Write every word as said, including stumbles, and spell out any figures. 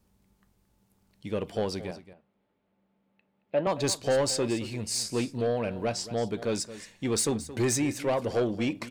You got to pause again. And not just pause so that you can sleep more and rest more because you were so busy throughout the whole week